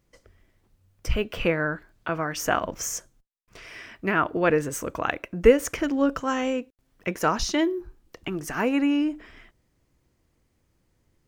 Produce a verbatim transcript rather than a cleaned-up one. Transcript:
take care of ourselves. Now, what does this look like? This could look like exhaustion, anxiety,